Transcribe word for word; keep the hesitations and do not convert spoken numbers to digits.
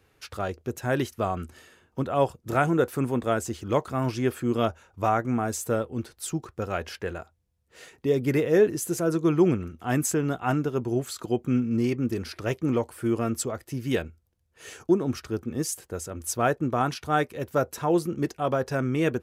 Streik beteiligt waren. Und auch dreihundertfünfunddreißig Lokrangierführer, Wagenmeister und Zugbereitsteller. Der G D L ist es also gelungen, einzelne andere Berufsgruppen neben den Streckenlokführern zu aktivieren. Unumstritten ist, dass am zweiten Bahnstreik etwa tausend Mitarbeiter mehr